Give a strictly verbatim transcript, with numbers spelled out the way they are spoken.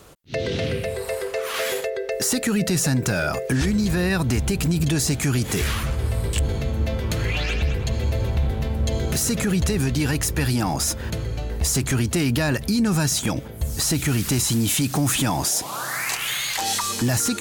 Security Center, l'univers des techniques de sécurité. Sécurité veut dire expérience. Sécurité égale innovation. Sécurité signifie confiance. La sécurité